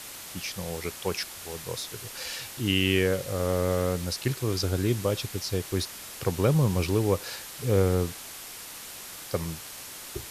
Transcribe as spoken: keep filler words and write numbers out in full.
практичного вже точкового досвіду. І е, наскільки ви взагалі бачите це якоюсь проблемою, можливо, е, там